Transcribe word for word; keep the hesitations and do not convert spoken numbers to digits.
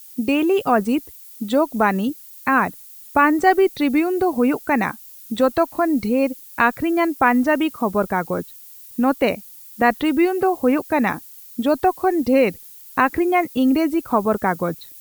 ᱰᱮᱭᱞᱤ ᱚᱡᱤᱛ, ᱡᱚᱜᱽᱵᱟᱱᱤ ᱟᱨ ᱯᱟᱧᱡᱟᱵᱤ ᱴᱨᱤᱵᱤᱭᱩᱱ ᱫᱚ ᱦᱳᱭᱳᱜ ᱠᱟᱱᱟ ᱡᱚᱛᱚ ᱠᱷᱚᱱ ᱰᱷᱮᱨ ᱟᱹᱠᱷᱨᱤᱧᱟᱱ ᱯᱟᱧᱡᱟᱵᱤ ᱠᱷᱚᱵᱚᱨ ᱠᱟᱜᱚᱡᱽ᱾ ᱱᱚᱛᱮ ᱫᱟ ᱴᱨᱤᱵᱤᱭᱩᱱ ᱫᱚ ᱦᱳᱭᱳᱜ ᱠᱟᱱᱟ ᱡᱚᱛᱚ ᱠᱷᱚᱱ ᱰᱷᱮᱨ ᱟᱹᱠᱷᱨᱤᱧᱟᱱ ᱤᱝᱨᱮᱡᱤ ᱠᱷᱚᱵᱚᱨ ᱠᱟᱜᱚᱡᱽ᱾